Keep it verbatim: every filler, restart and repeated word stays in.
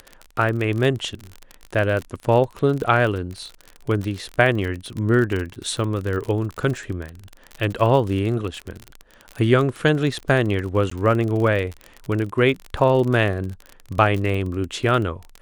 I may mention that at the Falkland Islands, when the Spaniards murdered some of their own countrymen, and all the Englishmen, a young friendly Spaniard was running away, when a great tall man, by name Luciano,